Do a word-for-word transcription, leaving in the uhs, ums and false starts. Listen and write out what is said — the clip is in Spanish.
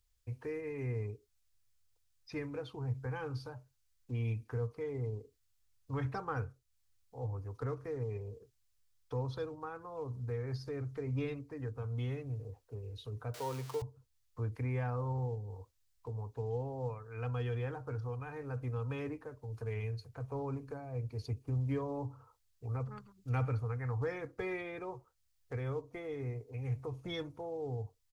Este siembra sus esperanzas y creo que no está mal. Ojo, yo creo que todo ser humano debe ser creyente, yo también, este, soy católico, fui criado como todo, la mayoría de las personas en Latinoamérica con creencias católicas, en que existe un Dios, una, Ujú. una persona que nos ve, pero creo que en estos tiempos